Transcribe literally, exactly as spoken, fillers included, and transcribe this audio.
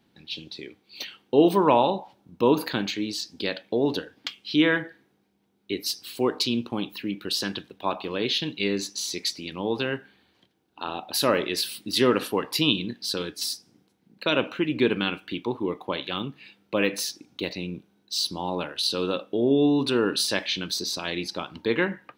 mentioned too. Overall, both countries get older. Here, it's fourteen point three percent of the population is sixty and older. Uh, sorry, is zero to fourteen, so it's got a pretty good amount of people who are quite young, but it's getting smaller. So the older section of society's gotten bigger,